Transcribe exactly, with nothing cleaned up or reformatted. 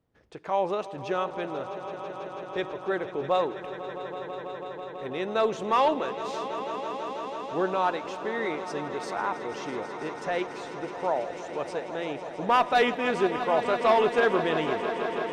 to cause us to jump in the hypocritical boat. And in those moments, we're not experiencing discipleship. It takes the cross. What's that mean? Well, my faith is in the cross. That's all it's ever been in.